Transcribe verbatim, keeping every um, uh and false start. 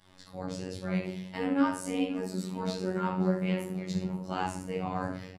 courses, right? And I'm not saying that those courses are not more advanced than your typical classes, they are,